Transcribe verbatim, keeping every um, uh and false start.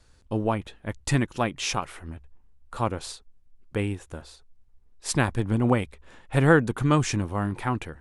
A white, actinic light shot from it, caught us, bathed us. Snap had been awake, had heard the commotion of our encounter.